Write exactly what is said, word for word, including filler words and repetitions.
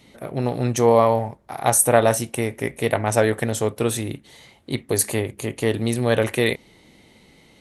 uno- un yo astral así que, que, que era más sabio que nosotros y, y pues que, que, que él mismo era el que